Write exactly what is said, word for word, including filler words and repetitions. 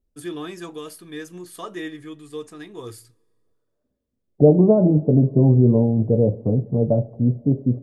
Os vilões eu gosto mesmo só dele, viu? Dos outros eu nem gosto. Tem alguns animes também que tem um vilão interessante, mas acho que específico